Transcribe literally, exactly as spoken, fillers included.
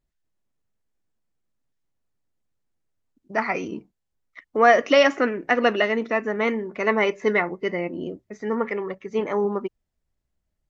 ده حقيقي. وتلاقي اصلا اغلب الاغاني بتاعت زمان كلامها يتسمع وكده، يعني بس ان هم كانوا مركزين قوي هم.